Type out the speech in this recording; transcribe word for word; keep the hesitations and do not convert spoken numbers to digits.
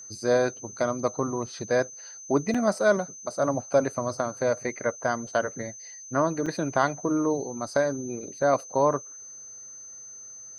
بالذات والكلام ده كله والشتات. واديني مسألة مسألة مختلفة مثلا فيها فكرة بتاع مش عارف ايه، انما ما تجيبليش الامتحان كله مسائل فيها افكار.